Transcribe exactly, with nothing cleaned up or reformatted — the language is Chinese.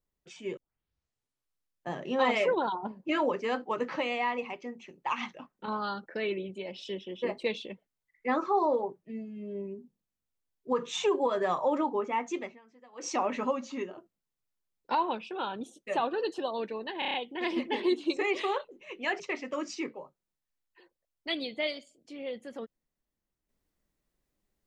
去，呃，因为、哦、是吗？因为我觉得我的科研压力还真挺大的啊，可以理解，是是是，确实。然后，嗯，我去过的欧洲国家基本上是在我小时候去的。哦，是吗？你小时候就去了欧洲，那还那还那还挺。所以说，你要确实都去过。那你在就是自从